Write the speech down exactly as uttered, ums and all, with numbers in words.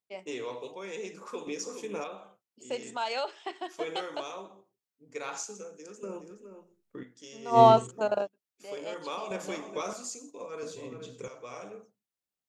Eu acompanhei do começo ao final. Você desmaiou? Foi normal. Graças a Deus não, Deus não. Porque Nossa, foi é é normal, né, foi difícil. quase cinco horas de de trabalho.